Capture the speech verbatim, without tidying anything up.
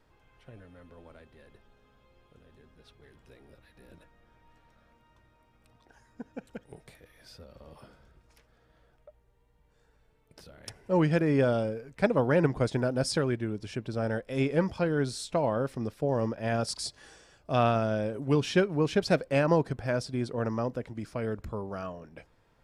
I'm trying to remember what I did when I did this weird thing that I did. Okay, so... Sorry. Oh, we had a uh, kind of a random question, not necessarily due to the ship designer. A Empire's Star from the forum asks, uh, will, ship, will ships have ammo capacities or an amount that can be fired per round?